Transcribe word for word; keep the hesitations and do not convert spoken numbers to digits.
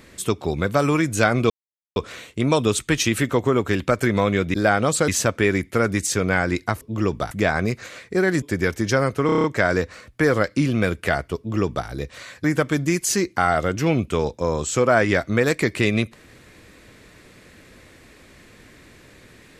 come? Valorizzando in modo specifico quello che è il patrimonio della nostra, i saperi tradizionali globali e realizzati di artigianato locale per il mercato globale. Rita Pedizzi ha raggiunto oh, Soraya Melek, che in